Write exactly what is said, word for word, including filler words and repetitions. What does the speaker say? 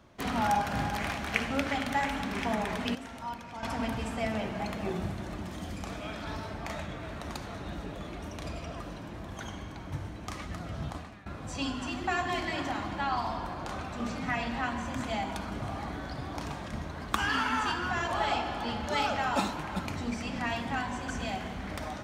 Uh, recruitment class for based on four twenty-seven. Thank you.请金巴队队长到主席台一趟，谢谢。请金巴队领队到主席台一趟，谢谢。